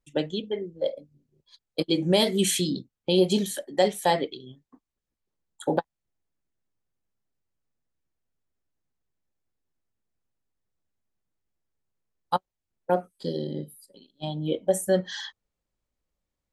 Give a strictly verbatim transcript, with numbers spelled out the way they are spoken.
مش بجيب ال- اللي دماغي فيه. هي دي الف... ده الفرق يعني. وب... جربت يعني، بس